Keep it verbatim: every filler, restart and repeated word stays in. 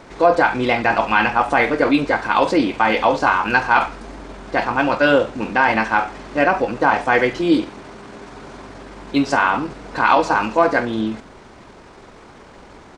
ก็จะมีแรงดันออกมานะครับไฟก็จะวิ่งจากขาเอาท์สี่ไปเอาท์สามนะครับจะทำให้มอเตอร์หมุนได้นะครับแต่ถ้าผมจ่ายไฟไปที่อินสามขาเอาท์สามก็จะมี